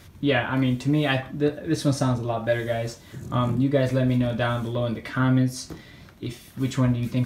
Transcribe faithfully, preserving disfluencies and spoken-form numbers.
yeah, I mean, to me, I th this one sounds a lot better, guys. Um, you guys let me know down below in the comments if which one do you think